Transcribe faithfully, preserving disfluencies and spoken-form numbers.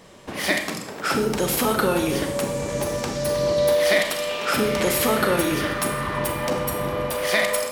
Who the fuck are you? Who the fuck are you?